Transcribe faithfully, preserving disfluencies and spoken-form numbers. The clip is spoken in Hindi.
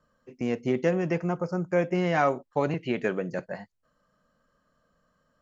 देखती हैं, थिएटर में देखना पसंद करती हैं या फोन ही थिएटर बन जाता है?